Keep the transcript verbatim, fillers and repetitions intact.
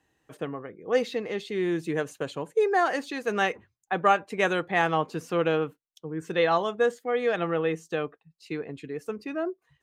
thermoregulation issues, you have special female issues, and like I brought together a panel to sort of elucidate all of this for you, and I'm really stoked to introduce them to them.